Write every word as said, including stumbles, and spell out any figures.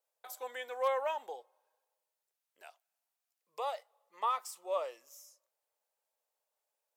Mox going to be in the Royal Rumble. No. But Mox was